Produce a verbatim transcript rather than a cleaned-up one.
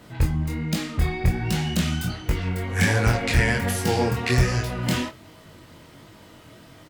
And I can't forget